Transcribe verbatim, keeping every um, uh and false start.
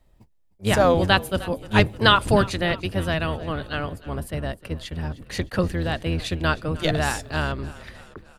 Yeah, so, well, that's the for- I'm not fortunate because I don't want I don't want to say that kids should have should go through that. They should not go through yes. that. Um,